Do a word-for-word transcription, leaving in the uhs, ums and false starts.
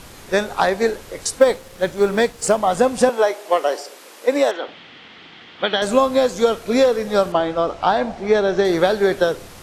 then I will expect that you will make some assumption like what I said, any assumption. But as long as you are clear in your mind, or I am clear as an evaluator,